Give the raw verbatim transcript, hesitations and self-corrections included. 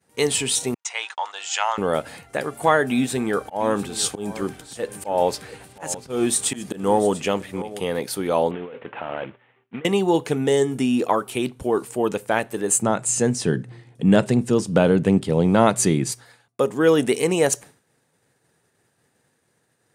interesting take on the genre that required using your arm to swing through pitfalls as opposed to the normal jumping mechanics we all knew at the time. Many will commend the arcade port for the fact that it's not censored, and nothing feels better than killing Nazis. But really, the N E S